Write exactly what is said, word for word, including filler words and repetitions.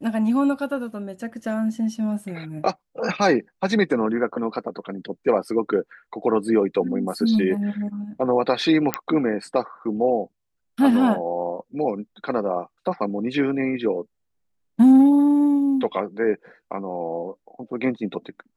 なんか日本の方だとめちゃくちゃ安心しますよね。あ、はい。初めての留学の方とかにとってはすごく心強いと思いますそうし、ね。あの、私も含めスタッフも、あの、はいはい。もうカナダ、スタッフはもうにじゅうねん以上うーん。とかで、あの、本当現地にとって